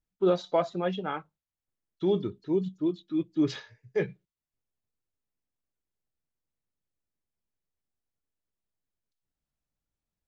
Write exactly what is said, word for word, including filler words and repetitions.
Nós posso imaginar. Tudo, tudo, tudo, tudo, tudo.